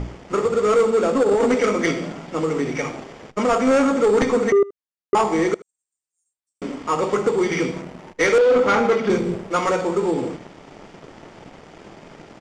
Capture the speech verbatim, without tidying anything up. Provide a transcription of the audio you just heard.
നൃത്തത്തിന് വേറെ ഒന്നുമില്ല. അത് ഓർമ്മിക്കണമെങ്കിൽ നമ്മൾ വിരിക്കണം. നമ്മൾ അതിവേഗത്തിൽ ഓടിക്കൊണ്ടിരിക്കുന്ന ആ വേഗം അകപ്പെട്ടു പോയിരിക്കും. ഏതോ ഒരു ഫാൻ ബെൽറ്റ് നമ്മളെ കൊണ്ടുപോകുന്നു.